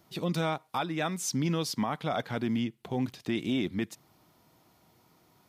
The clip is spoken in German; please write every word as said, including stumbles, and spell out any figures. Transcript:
unter allianz Bindestrich maklerakademie punkt de mit